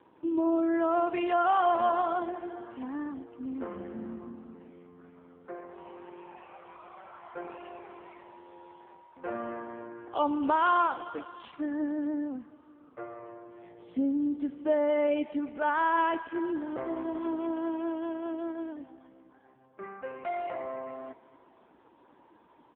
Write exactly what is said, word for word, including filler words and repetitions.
more of your kindness. On my picture seem to fade to black tonight.